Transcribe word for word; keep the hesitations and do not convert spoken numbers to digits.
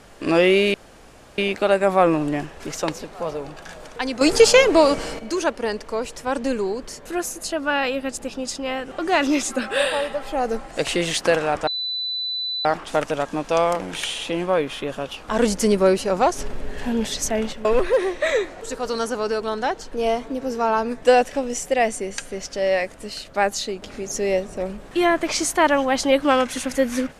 No i, i kolega walnął mnie, niechcący pozeł. A nie boicie się? Bo duża prędkość, twardy lód. Po prostu trzeba jechać technicznie, ogarniać to. Do przodu. Jak się jeździ cztery lata, czwarty lat, no to już się nie boisz jechać. A rodzice nie boją się o was? Tam już czasami się boją. Przychodzą na zawody oglądać? Nie, nie pozwalam. Dodatkowy stres jest jeszcze, jak ktoś patrzy i kibicuje, to... Ja tak się staram właśnie, jak mama przyszła wtedy